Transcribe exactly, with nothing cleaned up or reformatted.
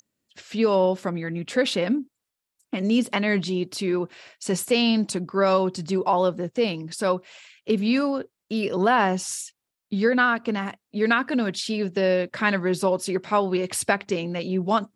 fuel from your nutrition and needs energy to sustain, to grow, to do all of the things. So if you eat less, you're not going to, you're not going to achieve the kind of results that you're probably expecting that you want